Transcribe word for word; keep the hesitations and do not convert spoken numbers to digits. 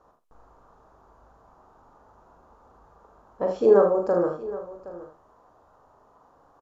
афина вот она